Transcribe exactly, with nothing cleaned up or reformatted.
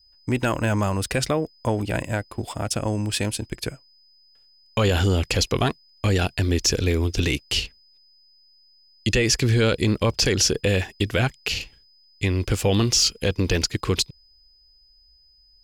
Mit navn er Magnus Kaslov, og jeg er kurator og museumsinspektør. Og jeg hedder Kasper Wang, og jeg er med til at lave The Lake. I dag skal vi høre en optagelse af et værk, en performance af den danske kunstner